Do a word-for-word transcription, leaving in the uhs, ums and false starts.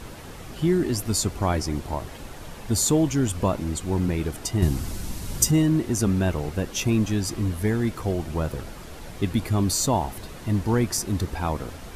Here is the surprising part. The soldiers' buttons were made of tin. Tin is a metal that changes in very cold weather. It becomes soft and breaks into powder.